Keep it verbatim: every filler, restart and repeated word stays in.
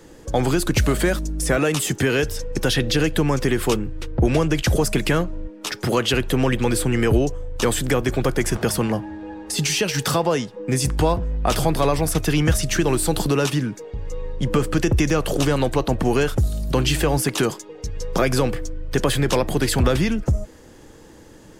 En vrai, ce que tu peux faire, c'est aller à une supérette et t'achètes directement un téléphone. Au moins, dès que tu croises quelqu'un, tu pourras directement lui demander son numéro et ensuite garder contact avec cette personne-là. Si tu cherches du travail, n'hésite pas à te rendre à l'agence intérimaire située dans le centre de la ville. Ils peuvent peut-être t'aider à trouver un emploi temporaire dans différents secteurs. Par exemple, t'es passionné par la protection de la ville ?